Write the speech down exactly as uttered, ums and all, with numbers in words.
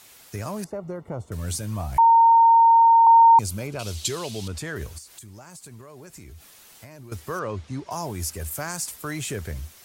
They always have their customers in mind. Is made out of durable materials to last and grow with you. And with Burrow, you always get fast, free shipping.